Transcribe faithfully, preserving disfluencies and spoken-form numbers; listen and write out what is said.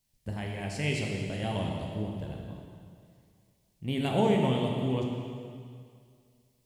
että hän jää seisovilta jaloilta kuuntelemaan. Niillä oinoilla kuulostaa